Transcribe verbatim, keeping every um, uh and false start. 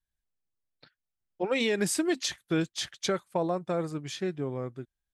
Onun yenisi mi çıktı? Çıkacak falan tarzı bir şey diyorlardı.